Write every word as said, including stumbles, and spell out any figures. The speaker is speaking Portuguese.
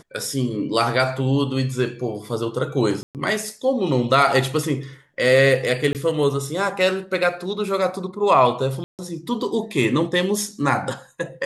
assim, largar tudo e dizer, pô, vou fazer outra coisa. Mas como não dá, é tipo assim, é, é aquele famoso assim, ah, quero pegar tudo, jogar tudo pro alto. É famoso assim, tudo o quê? Não temos nada.